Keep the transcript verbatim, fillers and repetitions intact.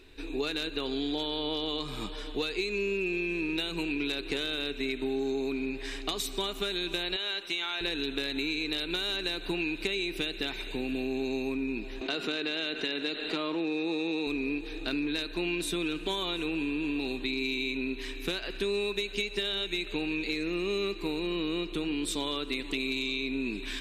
ولد الله وإنهم لكاذبون أصطفى البنات على البنين ما لكم كيف تحكمون أفلا تذكرون أم لكم سلطان مبين فأتوا بكتابكم إن كنتم صادقين